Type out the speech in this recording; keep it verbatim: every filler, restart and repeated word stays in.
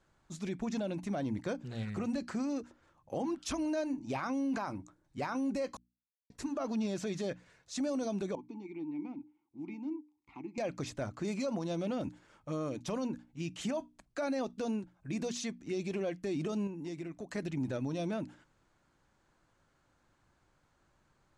선수들이 포진하는 팀 아닙니까? 네. 그런데 그 엄청난 양강, 양대 틈바구니에서 이제 시메오네 감독이 어떤 얘기를 했냐면 우리는 다르게 할 것이다. 그 얘기가 뭐냐면은 어 저는 이 기업 간의 어떤 리더십 얘기를 할 때 이런 얘기를 꼭 해드립니다. 뭐냐면